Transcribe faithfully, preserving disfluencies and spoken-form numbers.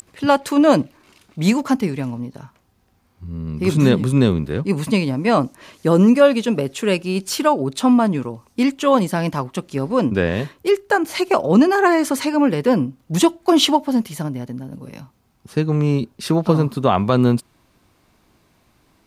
필라투는 미국한테 유리한 겁니다. 음, 무슨, 무슨, 내, 무슨 내용인데요? 이게 무슨 얘기냐면 연결 기준 매출액이 칠억 오천만 유로, 일조 원 이상인 다국적 기업은 네. 일단 세계 어느 나라에서 세금을 내든 무조건 십오 퍼센트 이상은 내야 된다는 거예요. 세금이 십오 퍼센트도 어. 안 받는